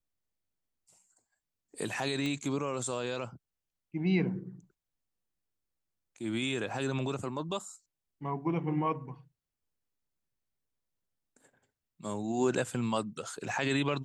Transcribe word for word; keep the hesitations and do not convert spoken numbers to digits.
الحاجة دي كبيرة ولا صغيرة؟ كبيرة. كبيرة. الحاجة دي موجودة في المطبخ؟ موجودة في المطبخ. موجودة في المطبخ. الحاجة دي برضو